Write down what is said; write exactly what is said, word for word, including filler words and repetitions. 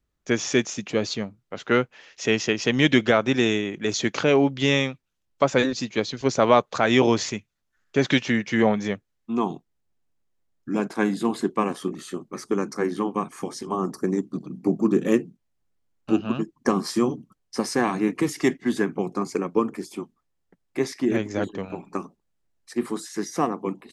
cette cette situation. Parce que c'est, c'est, c'est mieux de garder les, les secrets ou bien face à une situation, il faut savoir trahir aussi. Qu'est-ce que tu, tu en dis? Non, la trahison, c'est pas la solution parce que la trahison va forcément entraîner beaucoup beaucoup de haine, beaucoup Mhm. de tension. Ça sert à rien. Qu'est-ce qui est plus important? C'est la bonne question. Qu'est-ce qui est plus Exactement. important? Parce qu'il faut, c'est ça la bonne question.